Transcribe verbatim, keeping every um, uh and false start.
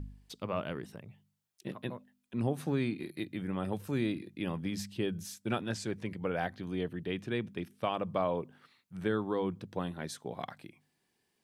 about everything. And, and, and hopefully, even my, hopefully, you know, these kids, they're not necessarily thinking about it actively every day today, but they thought about their road to playing high school hockey.